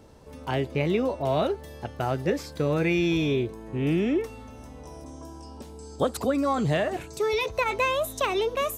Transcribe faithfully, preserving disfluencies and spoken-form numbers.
I'll tell you all about the story. Hmm? What's going on here? Cholak Dada is telling us